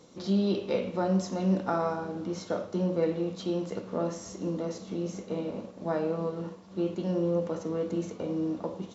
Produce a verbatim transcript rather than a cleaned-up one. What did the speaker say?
Technology advancements are disrupting value chains across industries eh, while creating new possibilities and opportunities.